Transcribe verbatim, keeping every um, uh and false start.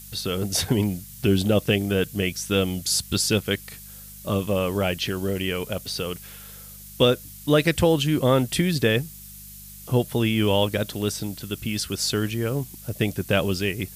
episodes. I mean, there's nothing that makes them specific of a Rideshare Rodeo episode. But like I told you on Tuesday, hopefully you all got to listen to the piece with Sergio. I think that that was a